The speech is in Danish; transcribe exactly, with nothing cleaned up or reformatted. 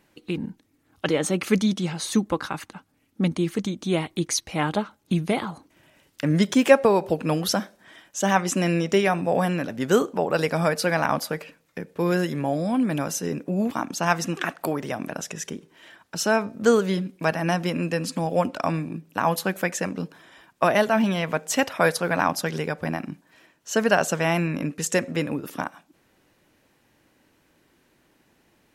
vind. Og det er altså ikke, fordi de har superkræfter, men det er, fordi de er eksperter i vejret. Jamen, vi kigger på prognoser, så har vi sådan en idé om, hvor han, eller vi ved, hvor der ligger højtryk og lavtryk. Både i morgen, men også en uge frem, så har vi sådan en ret god idé om, hvad der skal ske. Og så ved vi, hvordan er vinden, den snor rundt om lavtryk for eksempel. Og alt afhængig af, hvor tæt højtryk og lavtryk ligger på hinanden, så vil der altså være en, en bestemt vind ud fra.